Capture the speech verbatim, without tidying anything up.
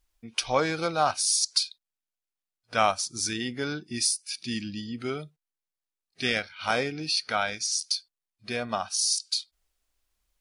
teure Last. Das Segel ist die Liebe, der Heilig Geist der Mast.